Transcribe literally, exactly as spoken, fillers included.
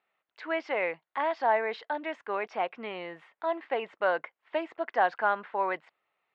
Twitter, at Irish underscore tech news. On Facebook, facebook.com forward